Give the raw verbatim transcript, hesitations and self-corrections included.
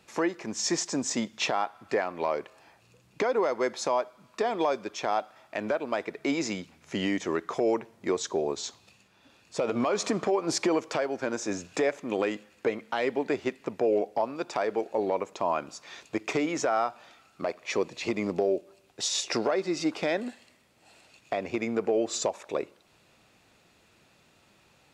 free consistency chart download. Go to our website, download the chart, and that'll make it easy for you to record your scores. So the most important skill of table tennis is definitely being able to hit the ball on the table a lot of times. The keys are making sure that you're hitting the ball as straight as you can and hitting the ball softly.